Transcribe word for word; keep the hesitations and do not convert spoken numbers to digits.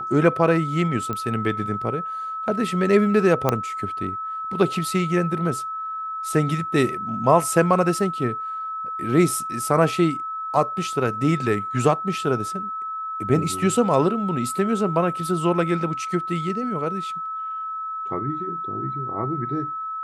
Öyle parayı yiyemiyorsam senin belirlediğin parayı. Kardeşim ben evimde de yaparım çiğ köfteyi. Bu da kimseyi ilgilendirmez. Sen gidip de mal sen bana desen ki reis sana şey altmış lira değil de yüz altmış lira desen e Hı ben hı. istiyorsam alırım bunu. İstemiyorsam bana kimse zorla geldi de bu çiğ köfteyi ye demiyor kardeşim. Tabii ki, tabii ki. Abi bir de